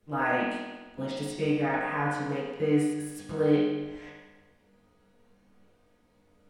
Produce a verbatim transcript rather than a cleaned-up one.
Like, let's just figure out how to make this split